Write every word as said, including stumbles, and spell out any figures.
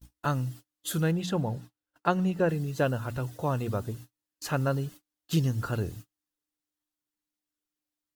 आं सुनायनि समाव आंनि गारिनि जानो हाथाव खहानि बागै साननानै गिनो ओंखारो।